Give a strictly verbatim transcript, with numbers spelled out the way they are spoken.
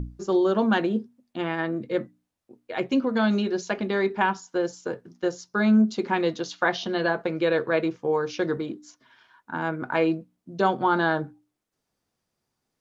it's a little muddy, and it, I think we're going to need a secondary pass this this spring to kind of just freshen it up and get it ready for sugar beets. Um, I don't want to